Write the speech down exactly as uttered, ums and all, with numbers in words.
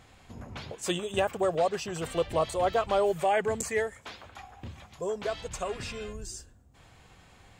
So you, you have to wear water shoes or flip-flops. So I got my old Vibrams here. Boom, got the toe shoes.